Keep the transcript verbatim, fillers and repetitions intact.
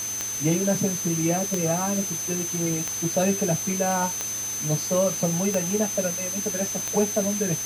y hay una sensibilidad creada en el sentido de que tú sabes que las filas no son, son muy dañinas para el medio ambiente, pero esas cuestas donde